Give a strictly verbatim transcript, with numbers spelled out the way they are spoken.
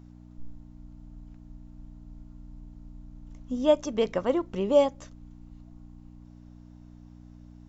я тебе говорю привет